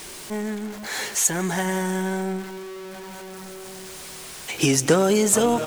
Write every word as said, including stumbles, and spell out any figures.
Somehow his door is open.